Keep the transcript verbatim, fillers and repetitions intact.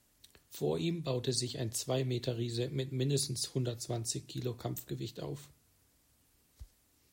Vor ihm baute sich ein Zwei-Meter-Riese mit mindestens hundertzwanzig Kilo Kampfgewicht auf.